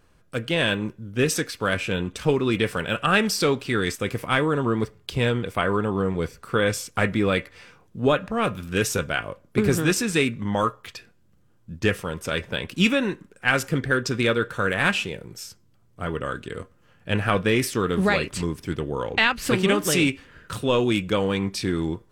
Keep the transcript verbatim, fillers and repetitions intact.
Again, this expression, totally different. And I'm so curious, like if I were in a room with Kim, if I were in a room with Chris, I'd be like, what brought this about? Because mm-hmm. this is a marked difference, I think. Even as compared to the other Kardashians, I would argue. And how they sort of right. like move through the world. Absolutely. Like you don't see Khloe going to